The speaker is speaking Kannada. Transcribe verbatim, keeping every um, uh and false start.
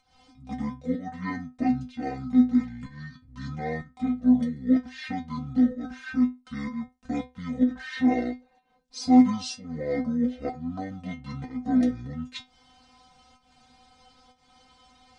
ಗ್ರೆಗೋರಿಯನ್ ಪಂಚಾಂಗದಲ್ಲಿ ದಿನಾಂಕಗಳು ವರ್ಷದಿಂದ ವರ್ಷಕ್ಕೆ ಪ್ರತಿ ವರ್ಷ ಸರಿಸುಮಾರು ಹನ್ನೊಂದು ದಿನಗಳ ಮುಂಚೆ